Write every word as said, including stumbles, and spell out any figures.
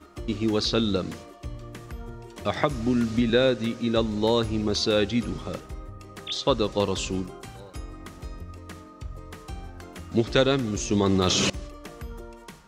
وسلم أحب البلاد إلى الله مساجدها صدق رسول. Muhterem Müslümanlar,